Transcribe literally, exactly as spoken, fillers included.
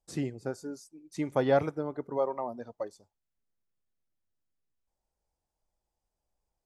Sí, o sea, ese es- sin fallarle tengo que probar una bandeja paisa.